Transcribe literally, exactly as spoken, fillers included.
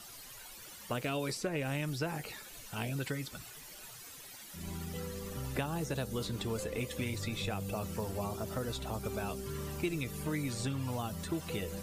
Like I always say, I am Zach. I am the tradesman. Guys that have listened to us at H V A C Shop Talk for a while have heard us talk about getting a free Zoom Lock toolkit